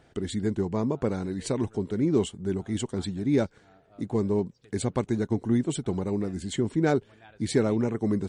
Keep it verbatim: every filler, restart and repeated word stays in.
presidente Obama para analizar los contenidos de lo que hizo Cancillería y cuando esa parte haya concluido se tomará una decisión final y se hará una recomendación